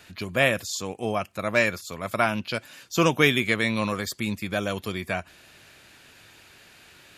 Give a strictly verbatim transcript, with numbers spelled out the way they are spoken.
verso o attraverso la Francia sono quelli che vengono respinti dalle autorità